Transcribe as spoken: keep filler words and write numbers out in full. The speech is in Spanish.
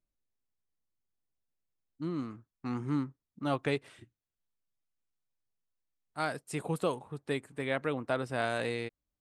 Mm, ujú. Ok. Ah, sí, justo, justo te, te quería preguntar, o sea,